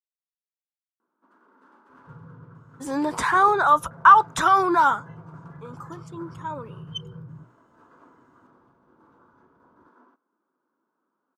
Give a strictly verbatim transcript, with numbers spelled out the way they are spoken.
It is in the town of Altona in Clinton County.